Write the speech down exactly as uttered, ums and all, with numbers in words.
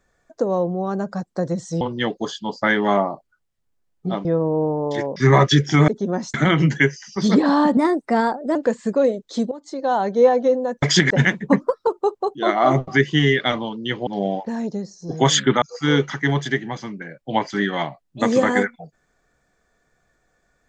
とは思わなかったですよ。日本にお越しの際は、あのよ実は実はできました。なんです。いやー、なんか、なんかすごい気持ちが上げ上げになってきたよ。いやー、ぜひ、あの、日本のないです。お越しください。掛け持ちできますんで、お祭りは、い夏だけやでも。